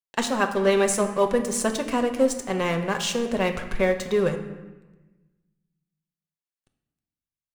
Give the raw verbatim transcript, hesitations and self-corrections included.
I shall have to lay myself open to such a catechist, and I am not sure that I am prepared to do it.